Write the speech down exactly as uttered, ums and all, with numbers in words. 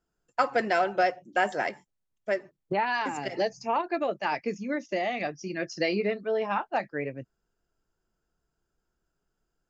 up and down, but that's life. But yeah, let's talk about that, because you were saying, you know, today you didn't really have that great of a